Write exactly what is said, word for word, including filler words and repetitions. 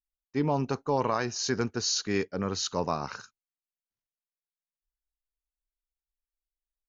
Dim ond y gorau sydd yn dysgu yn yr ysgol fach.